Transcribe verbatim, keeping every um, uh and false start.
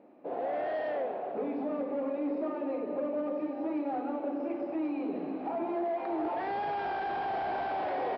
Please welcome a new signing from Argentina, number sixteen, Javier.